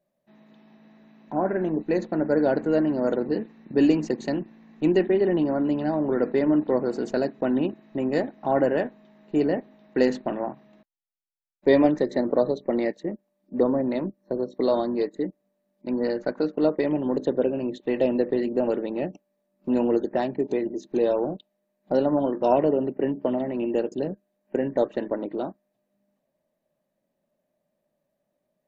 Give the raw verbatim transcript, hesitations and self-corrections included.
Order நீங்கள் place பண்ண பிறகு அடுத்ததான் நீங்கள் வர்றது பில்லிங் செக்ஷன். இந்த பேஜில் நீங்கள் வந்தீங்கன்னா உங்களோட பேமெண்ட் ப்ராசஸை செலக்ட் பண்ணி நீங்கள் ஆர்டரை கீழே ப்ளேஸ் பண்ணலாம். பேமெண்ட் செக்ஷன் ப்ராசஸ் பண்ணியாச்சு. டொமைன் நேம் சக்ஸஸ்ஃபுல்லாக வாங்கியாச்சு. நீங்கள் சக்ஸஸ்ஃபுல்லாக பேமெண்ட் முடித்த பிறகு நீங்கள் ஸ்ட்ரெயிட்டாக இந்த பேஜுக்கு தான் வருவீங்க. இங்கே உங்களுக்கு தேங்க்யூ பேஜ் டிஸ்பிளே ஆகும். அது இல்லாமல் உங்களுக்கு ஆர்டர் வந்து பிரிண்ட் பண்ணால் நீங்கள் இந்த இடத்துல பிரிண்ட் ஆப்ஷன் பண்ணிக்கலாம்.